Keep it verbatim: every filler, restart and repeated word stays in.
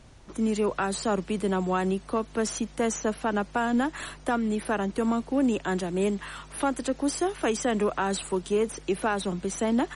Ireo azo sarobidina moany C O P sy T E S fanapahana tamin'ny farany teo manko ny Andramena. Fantatra kosa fa isandreo azo voagety efa azo ampiasaina